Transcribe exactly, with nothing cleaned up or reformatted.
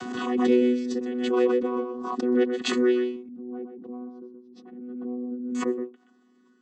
I gazed and enjoyed all the rich tree.